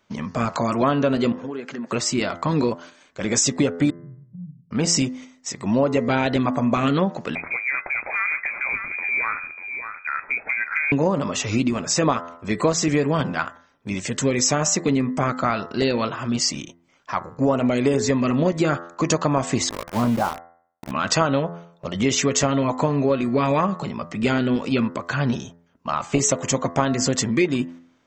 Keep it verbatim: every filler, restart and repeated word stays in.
kwenye mpaka wa Rwanda na Jamhuri ya Kidemokrasia ya Kongo katika siku ya pili Alhamisi, siku moja baada ya mapambano kupeleka Kongo, na mashahidi wanasema vikosi vya Rwanda vilifyatua risasi kwenye mpaka leo Alhamisi. Hakukuwa na maelezo ya mara moja kutoka maafisa wa Rwanda. Jumatano, wanajeshi watano wa Kongo waliuawa kwenye mapigano ya mpakani. Maafisa kutoka pande zote mbili